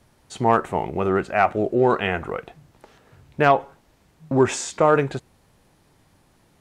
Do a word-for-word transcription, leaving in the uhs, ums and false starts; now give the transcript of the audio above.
smartphone, whether it's Apple or Android. Now, we're starting to